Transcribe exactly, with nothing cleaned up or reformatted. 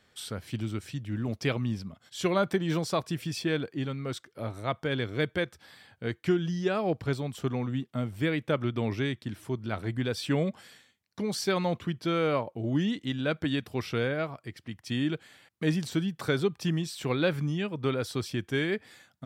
sa philosophie du long-termisme. Sur l'intelligence artificielle, Elon Musk rappelle et répète que l'I A représente selon lui un véritable danger et qu'il faut de la régulation. Concernant Twitter, oui, il l'a payé trop cher, explique-t-il, mais il se dit très optimiste sur l'avenir de la société.